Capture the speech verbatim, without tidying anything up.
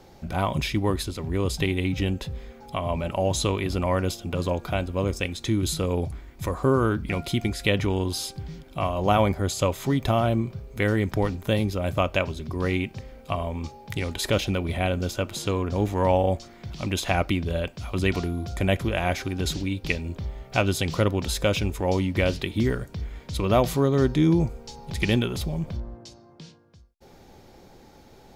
about, and she works as a real estate agent um, and also is an artist and does all kinds of other things too. So for her, you know, keeping schedules, uh, allowing herself free time, very important things. And I thought that was a great, um, you know, discussion that we had in this episode. And overall, I'm just happy that I was able to connect with Ashley this week and have this incredible discussion for all you guys to hear. So without further ado, let's get into this one.